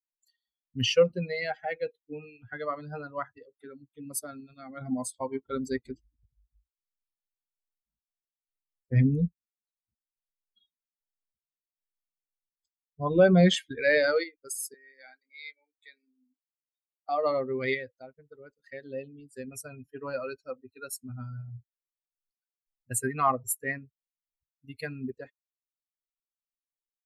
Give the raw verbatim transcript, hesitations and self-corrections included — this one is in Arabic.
مش شرط ان هي حاجه تكون حاجه بعملها انا لوحدي او كده، ممكن مثلا ان انا اعملها مع اصحابي وكلام زي كده. فاهمني؟ والله ماليش في القرايه قوي، بس يعني ايه، ممكن اقرا روايات. عارف انت روايات الخيال العلمي؟ زي مثلا في روايه قريتها قبل كده اسمها بساتين عربستان. دي كان بتحكي